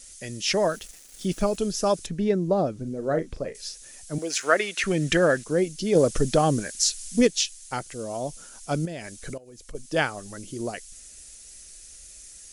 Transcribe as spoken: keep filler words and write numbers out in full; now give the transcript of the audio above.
In short, he felt himself to be in love in the right place, and was ready to endure a great deal of predominance, which, after all, a man could always put down when he liked.